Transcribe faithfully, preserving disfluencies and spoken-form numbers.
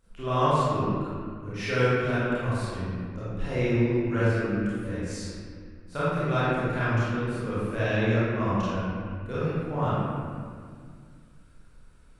Glass look would show Clement Austin a pale, resolute face, something like the countenance of a fair young martyr, going quietly.